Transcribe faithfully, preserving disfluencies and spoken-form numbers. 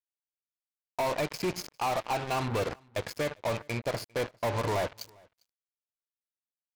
All exits are unnumbered except on interstate overlaps.